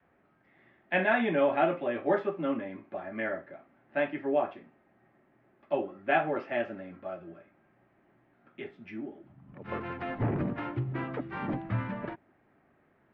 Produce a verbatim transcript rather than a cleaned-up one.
And now you know how to play Horse with No Name by America. Thank you for watching. Oh, that horse has a name, by the way. It's Jewel. Oh, perfect.